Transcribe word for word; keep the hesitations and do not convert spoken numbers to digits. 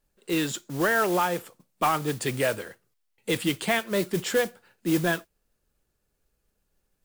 is Rare Life Bonded Together. If you can't make the trip, the event